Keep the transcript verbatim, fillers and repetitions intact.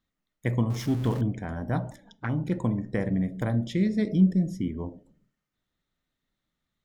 È conosciuto in Canada anche con il termine francese intensivo.